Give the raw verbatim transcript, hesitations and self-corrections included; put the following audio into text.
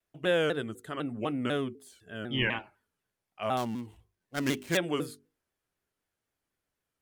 bit, and it's kind of in one note. And, yeah. Um, I mean, Kim was